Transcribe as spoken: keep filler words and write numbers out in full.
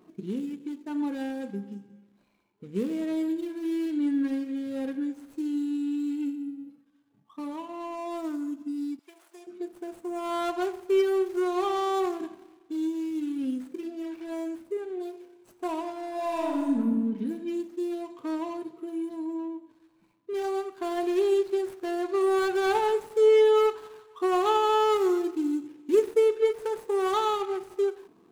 трепетом радуги, верой в невременной верности. Ходит и сыплется слава сил взор, и искренне женственный стану любить ее горькую, меланхолической благостью. Ходит и сыплется слава сил